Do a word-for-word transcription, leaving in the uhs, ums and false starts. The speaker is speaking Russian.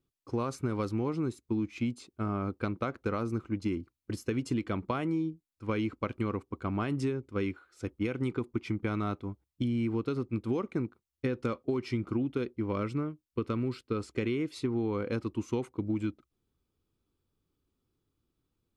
классная возможность получить э, контакты разных людей, представителей компаний, твоих партнеров по команде, твоих соперников по чемпионату. И вот этот нетворкинг — это очень круто и важно, потому что, скорее всего, эта тусовка будет